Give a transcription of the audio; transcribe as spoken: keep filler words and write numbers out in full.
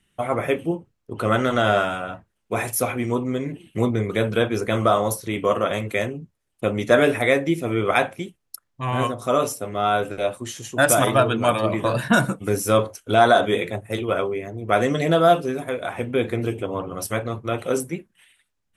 بصراحة بحبه، وكمان انا واحد صاحبي مدمن مدمن بجد راب، اذا كان بقى مصري بره ايا كان، فبيتابع الحاجات دي فبيبعت لي. انا طب اه، خلاص، طب ما اخش اشوف بقى اسمع ايه اللي بقى هو بالمره بيبعته بقى لي ده. خلاص. بالظبط. لا لا، بي- كان حلو قوي يعني. وبعدين من هنا بقى ابتديت أح- احب كندريك لامار لما سمعت نوت لايك قصدي.